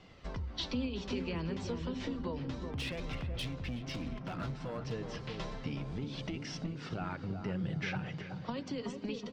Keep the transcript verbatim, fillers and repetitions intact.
Stehe ich dir gerne zur Verfügung. ChatGPT beantwortet die wichtigsten Fragen der Menschheit. Heute ist nicht